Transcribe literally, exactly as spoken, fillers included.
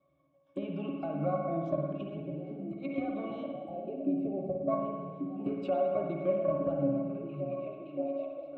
ईद उल अज़हा कौन सा दिन है? एक या दोनों आगे पीछे हो सकता है, ये चाल पर डिपेंड करता है।